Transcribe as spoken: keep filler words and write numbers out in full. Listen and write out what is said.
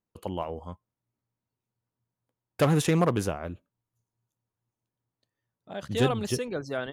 طلعوها. ترى هذا شيء مره بزعل. اختيارهم من السنجلز يعني